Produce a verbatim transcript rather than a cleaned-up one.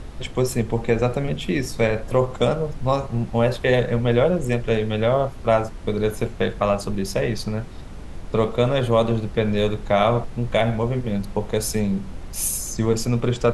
Tipo assim, porque é exatamente isso, é trocando. nó- Eu acho que é, é o melhor exemplo aí, a melhor frase que poderia ser fe- falada sobre isso é isso, né? Trocando as rodas do pneu do carro com o carro em movimento, porque assim, se você não prestar